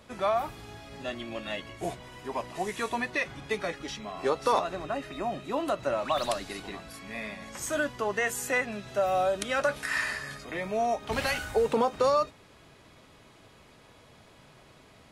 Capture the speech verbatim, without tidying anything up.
が何もないです。お、よかった。攻撃を止めていってん回復します。やった。あ、でもライフよん、よんだったらまだまだいけるいける。ですね。スルトでセンターにアタック。それも止めたい。お、止まった。